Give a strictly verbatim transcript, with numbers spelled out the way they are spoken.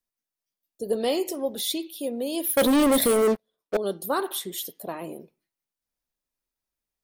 De gemeente wol besykje mear ferieningen oan it doarpshûs te krijen.